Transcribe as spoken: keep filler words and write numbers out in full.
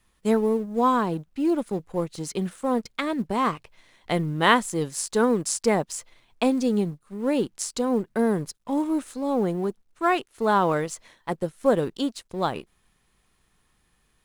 There were wide, beautiful porches in front and back, and massive stone steps ending in great stone urns overflowing with bright flowers at the foot of each flight.